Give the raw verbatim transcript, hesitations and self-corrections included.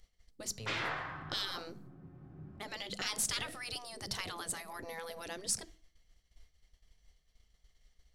Wispy. Um, I'm gonna, instead of reading you the title as I ordinarily would, I'm just gonna